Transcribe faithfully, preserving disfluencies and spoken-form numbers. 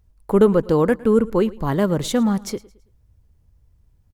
குடும்பத்தோட டூர் போய் பல வருஷம் ஆச்சு.